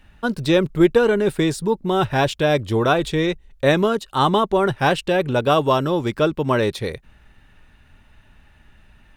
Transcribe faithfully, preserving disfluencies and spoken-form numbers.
જેમ ટ્વિટર અને ફેસબુકમાં હેશટેગ જોડાય છે, એમ જ આમાં પણ હેશટેગ લગાવવાનો વિકલ્પ મળે છે.